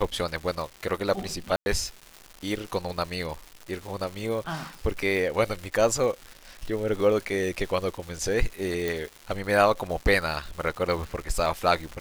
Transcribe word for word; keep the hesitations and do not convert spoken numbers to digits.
opciones. Bueno, creo que la principal es ir con un amigo. Ir con un amigo, ah. porque, bueno, en mi caso, yo me recuerdo que, que cuando comencé, eh, a mí me daba como pena, me recuerdo pues, porque estaba flaco y por